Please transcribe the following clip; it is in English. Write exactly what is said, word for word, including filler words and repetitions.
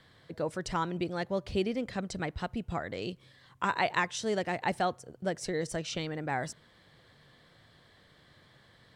go for Tom and being like, well, Katie didn't come to my puppy party. I, I actually like I, I felt like serious like shame and embarrassment.